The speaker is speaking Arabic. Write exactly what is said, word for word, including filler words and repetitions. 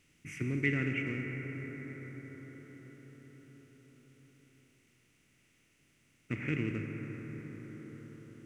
السمان بعيد عليك شوية. طب حلو ده.